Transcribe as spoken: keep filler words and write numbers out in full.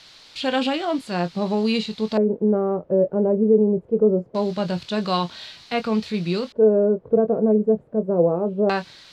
przerażające. Powołuje się tutaj na analizę niemieckiego zespołu badawczego Econtribute, która to analiza wskazała, że